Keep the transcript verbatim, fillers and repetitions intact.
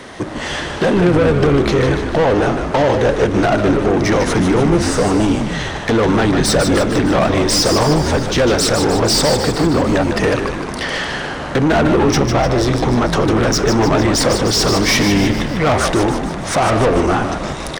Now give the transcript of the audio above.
لأن رواية ذلك قال عاد ابن أبي الأوجاع في اليوم الثاني إلى مجلس أبي عبد الله عليه السلام فجلس وهو ساكت لا ينطق. ابن أبي الأوجاع بعد از این که مطالب از امام علیه السلام شنید رفت و فردا اومد.